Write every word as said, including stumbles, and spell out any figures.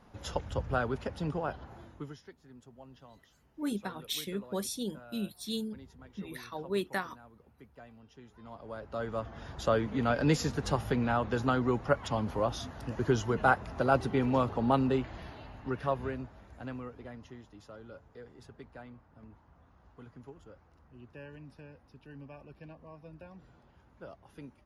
Top top player. We've kept him quiet. We've restricted him to one chance. 为保持活性，郁金与好味道。Big game on Tuesday night away at Dover, so you know, and this is the tough thing now. There's no real prep time for us yeah. because we're back. The lads will be in work on Monday, recovering, and then we're at the game Tuesday. So look, it's a big game, and we're looking forward to it. Are you daring to, to dream about looking up rather than down? Look, I think